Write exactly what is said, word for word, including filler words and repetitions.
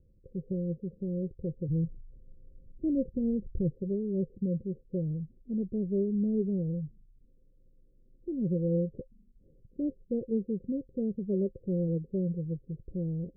Personifies Percival. Personifies Percival less mental strong, and above all no way. In other words, just that was as much out of Alexei Alexandrovich's power